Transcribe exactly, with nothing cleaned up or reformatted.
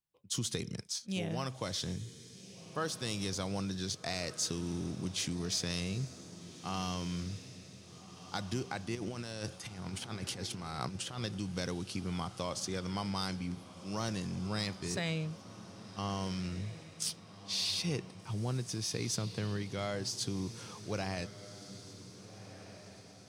two statements. Yeah. Well, one, a question. First thing is I wanted to just add to what you were saying. Um, I do. I did want to. Damn, I'm trying to catch my. I'm trying to do better with keeping my thoughts together. My mind be running rampant. Same. Um, shit. I wanted to say something in regards to what I had.